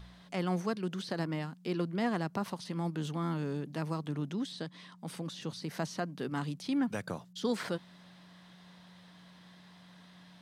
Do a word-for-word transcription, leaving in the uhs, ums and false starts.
elle envoie de l'eau douce à la mer. Et l'eau de mer, elle n'a pas forcément besoin euh, d'avoir de l'eau douce en fonction sur ses façades maritimes. D'accord. Sauf